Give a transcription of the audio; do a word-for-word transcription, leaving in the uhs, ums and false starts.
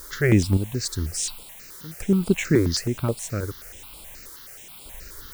trees in the distance, and trim the trees he can't sight.